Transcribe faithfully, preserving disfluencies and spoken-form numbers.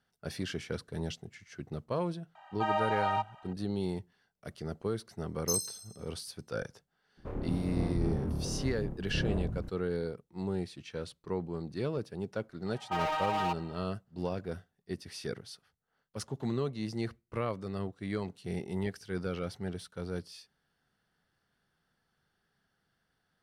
Афиша сейчас, конечно, чуть-чуть на паузе благодаря пандемии, а Кинопоиск, наоборот, расцветает. И все решения, которые мы сейчас пробуем делать, они так или иначе направлены на благо этих сервисов. Поскольку многие из них, правда, наукоемкие, и некоторые даже, осмелюсь сказать,